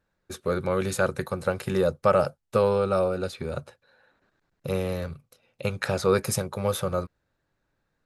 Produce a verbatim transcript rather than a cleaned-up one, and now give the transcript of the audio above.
Después movilizarte con tranquilidad para todo lado de la ciudad. Eh, en caso de que sean como zonas